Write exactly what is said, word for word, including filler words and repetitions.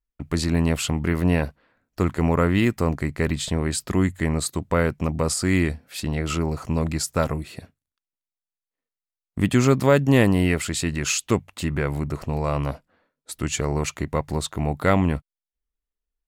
На позеленевшем бревне только муравьи тонкой коричневой струйкой наступают на босые в синих жилах ноги старухи. «Ведь уже два дня не евший сидишь, чтоб тебя!» — выдохнула она, стуча ложкой по плоскому камню,